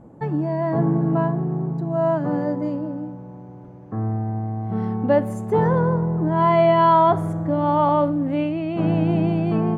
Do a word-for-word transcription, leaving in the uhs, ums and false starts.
I am unworthy, but still I ask of thee.